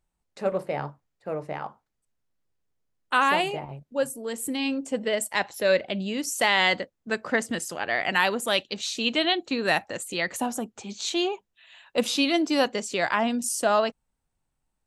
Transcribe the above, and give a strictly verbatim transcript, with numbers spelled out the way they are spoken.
Total fail. Total fail. I Someday. was listening to this episode and you said the Christmas sweater. And I was like, if she didn't do that this year, because I was like, did she? If she didn't do that this year, I am so